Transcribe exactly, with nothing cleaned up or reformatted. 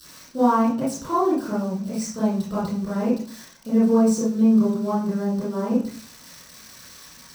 "Why, it's Polychrome!" exclaimed Button-Bright, in a voice of mingled wonder and delight.